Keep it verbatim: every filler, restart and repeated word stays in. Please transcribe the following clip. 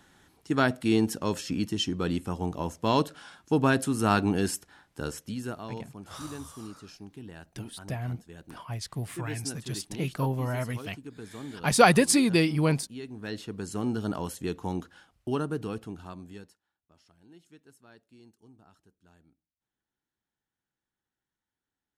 die weitgehend auf schiitische Überlieferung aufbaut, wobei zu sagen ist, dass diese auch von vielen sunnitischen Gelehrten anerkannt werden. High school friends that just take over everything. I so I did see that you went irgendwelche besonderen Auswirkung oder Bedeutung haben wird. Wahrscheinlich wird es weitgehend unbeachtet bleiben.